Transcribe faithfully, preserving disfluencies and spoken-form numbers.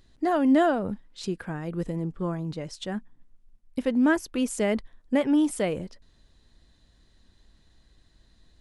"No, no," she cried with an imploring gesture. "If it must be said, let me say it."